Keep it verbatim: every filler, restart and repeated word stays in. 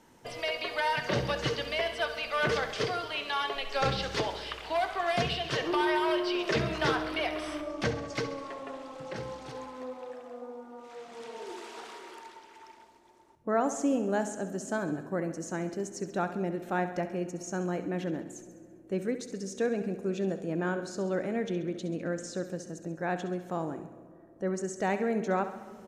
This may be radical, but the demands of the earth are truly non-negotiable. Corporations and biology do not mix. We're all seeing less of the sun, according to scientists who've documented five decades of sunlight measurements. They've reached the disturbing conclusion that the amount of solar energy reaching the Earth's surface has been gradually falling. There was a staggering drop